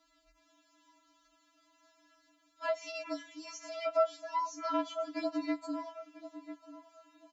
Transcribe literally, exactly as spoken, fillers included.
Афина, если я пошла, значит, где далеко.